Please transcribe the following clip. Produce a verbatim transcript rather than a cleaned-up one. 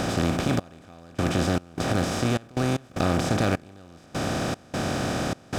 University Peabody College, which is in Tennessee, I believe, um, sent out an email